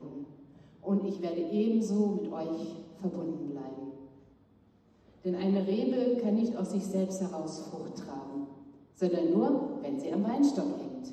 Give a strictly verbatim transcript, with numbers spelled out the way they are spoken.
Und ich werde ebenso mit euch verbunden bleiben. Denn eine Rebe kann nicht aus sich selbst heraus Frucht tragen, sondern nur, wenn sie am Weinstock hängt.